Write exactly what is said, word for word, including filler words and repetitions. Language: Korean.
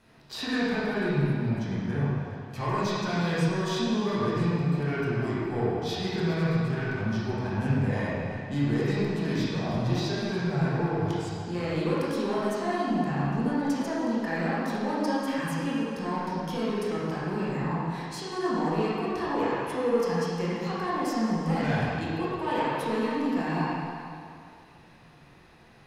칠일팔팔 님 궁금 중인데요. 결혼식장에서 신부가 웨딩 부케를 들고 있고 식이 끝나는 부케를 던지고 받는데 이 웨딩 부케 의식은 언제 시작됐나요? 하셨습니다. 예, 이것도 기원의 사연입니다. 문헌을 찾아보니까요. 기원전 사세기부터 부케를 들었다고 해요. 신부는 머리에 꽃하고 약초로 장식된 화관을 썼는데 네. 이 꽃과 약초의 향기가